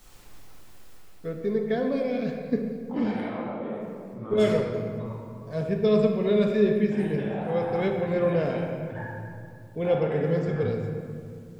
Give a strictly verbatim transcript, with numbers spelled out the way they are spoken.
Pero tiene cámara. Una cámara, ¿eh? No sé. Bueno, así te vas a poner así difíciles. Te voy te voy a poner una, una para que también superes.